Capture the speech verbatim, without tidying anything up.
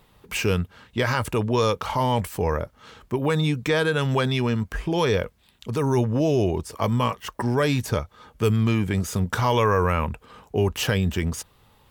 You have to work hard for it. But when you get it and when you employ it, the rewards are much greater than moving some color around or changing